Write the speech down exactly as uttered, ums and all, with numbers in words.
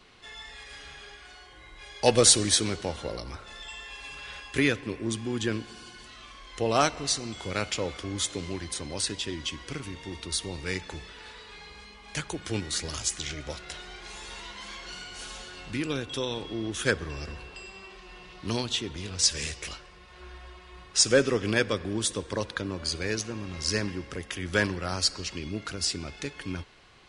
Obasuli su me pohvalama. Prijatno uzbuđen, polako sam koračao pustom ulicom, osjećajući prvi put u svom veku tako punu slast života. Bilo je to u februaru. Noć je bila svetla. S vedrog neba gusto protkanog zvezdama na zemlju prekrivenu raskošnim ukrasima tek na